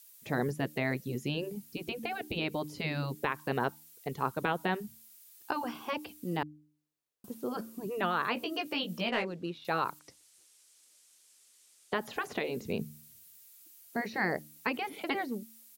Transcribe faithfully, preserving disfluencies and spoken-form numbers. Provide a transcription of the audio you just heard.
terms that they're using, do you think they would be able to back them up and talk about them? Oh, heck no. Absolutely not. I think if they did, I would be shocked. That's frustrating to me. For sure. I guess if there's